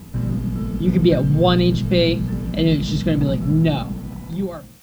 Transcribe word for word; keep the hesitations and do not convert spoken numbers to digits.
You could be at one H P, and it's just going to be like, no, you are